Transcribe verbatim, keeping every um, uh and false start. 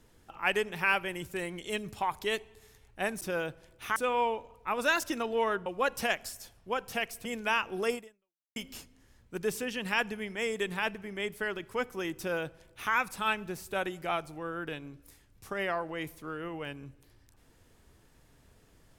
I didn't have anything in pocket. And to have, so I was asking the Lord, but what text? What text? In that late in the week, the decision had to be made and had to be made fairly quickly to have time to study God's word and pray our way through. And